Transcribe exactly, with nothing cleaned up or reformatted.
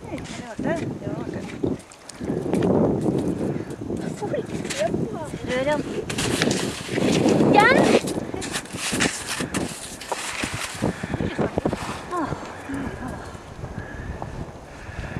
Görüyorum. Gel.